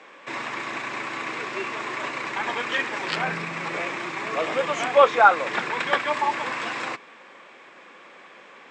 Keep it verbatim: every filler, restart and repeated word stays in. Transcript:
Ας μην το σηκώσει άλλο.